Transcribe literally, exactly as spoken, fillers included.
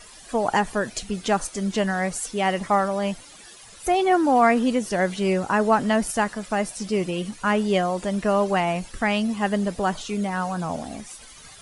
full effort to be just and generous, he added heartily. Say no more, he deserves you. I want no sacrifice to duty. I yield and go away, praying heaven to bless you now and always.